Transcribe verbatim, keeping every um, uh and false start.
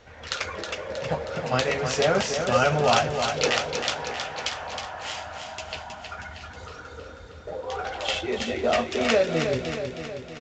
My name is Samus, and I'm alive. Shit, nigga, I'll be that nigga.